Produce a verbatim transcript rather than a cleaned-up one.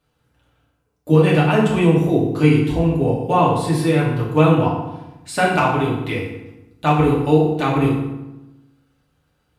国内的安卓用户可以通过 wow C C M 的官网 三 w 点 w o w